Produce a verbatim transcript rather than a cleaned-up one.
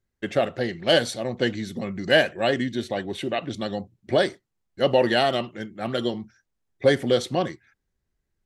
they try to pay him less. I don't think he's going to do that, right? He's just like, well, shoot, I'm just not going to play. Y'all bought a guy, and I'm, and I'm not going to play for less money.